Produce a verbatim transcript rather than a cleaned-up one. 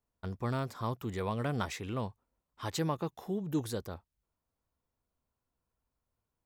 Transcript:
ल्हानपणांत हांव तुजेवांगडा नाशिल्लों हाचें म्हाका खूब दूख जाता.